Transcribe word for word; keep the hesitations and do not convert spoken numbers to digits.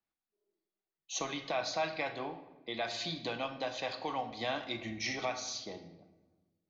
Solita Salgado est la fille d'un homme d'affaires colombien et d'une jurassienne.